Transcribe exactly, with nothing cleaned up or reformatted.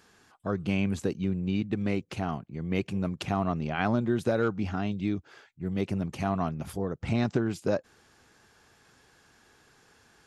are games that you need to make count. You're making them count on the Islanders that are behind you. You're making them count on the Florida Panthers that